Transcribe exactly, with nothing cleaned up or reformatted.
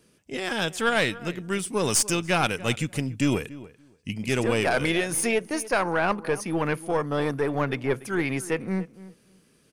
Yeah, that's right. Look at Bruce Willis. Still got it. Like, you can do it. You can get away with it. I mean, he didn't see it this time around because he wanted four million dollars. They wanted to give three, and he said, mm,